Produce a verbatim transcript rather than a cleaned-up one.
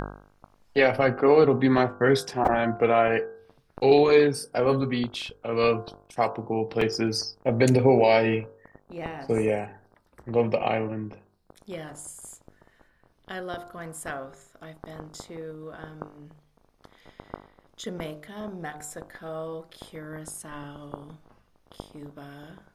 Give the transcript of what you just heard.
Yeah, if I go, it'll be my first time, but I always, I love the beach. I love tropical places. I've been to Hawaii, so Yes. yeah, I love the island. Yes. I love going south. I've been to um, Jamaica, Mexico, Curacao, Cuba.